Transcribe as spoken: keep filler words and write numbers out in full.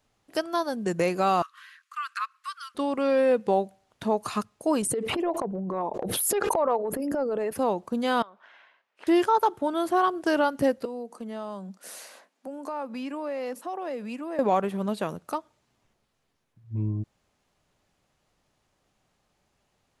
끝나는데 내가 의도를 뭐 더 갖고 있을 필요가 뭔가 없을 거라고 생각을 해서 그냥 길 가다 보는 사람들한테도 그냥 뭔가 위로의 서로의 위로의 말을 전하지 않을까? 음,